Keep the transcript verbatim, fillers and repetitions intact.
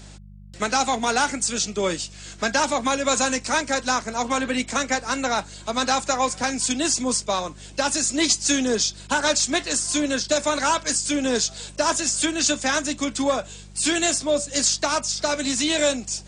Man darf auch mal lachen zwischendurch. Man darf auch mal über seine Krankheit lachen, auch mal über die Krankheit anderer. Aber man darf daraus keinen Zynismus bauen. Das ist nicht zynisch. Harald Schmidt ist zynisch. Stefan Raab ist zynisch. Das ist zynische Fernsehkultur. Zynismus ist staatsstabilisierend.